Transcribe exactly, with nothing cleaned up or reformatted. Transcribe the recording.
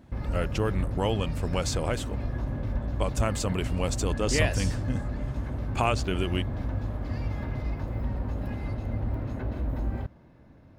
Uh, Jordan Rowland from West Hill High School. About time somebody from West Hill does yes. something positive that we